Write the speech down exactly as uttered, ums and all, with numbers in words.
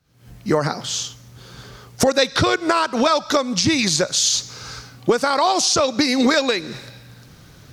your house. For they could not welcome Jesus without also being willing